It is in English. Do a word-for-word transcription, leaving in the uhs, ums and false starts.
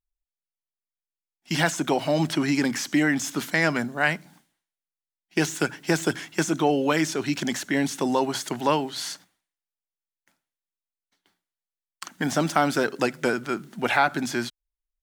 he has to go home so he can experience the famine, right? He has to, he has to, he has to go away so he can experience the lowest of lows. And sometimes that, like the, the what happens is